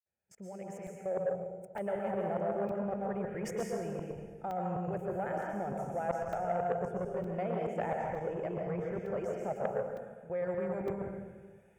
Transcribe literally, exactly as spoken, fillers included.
Just one example, I know we had another one come up pretty recently um, with the last month, last, uh, this would have been May's actually, Embrace Your Place cover, where we were